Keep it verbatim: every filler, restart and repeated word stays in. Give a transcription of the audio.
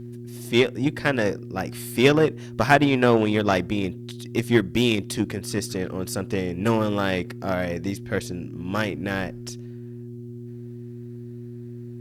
feel, you kind of like feel it, but how do you know when you're like being, if you're being too consistent on something, knowing like, all right, this person might not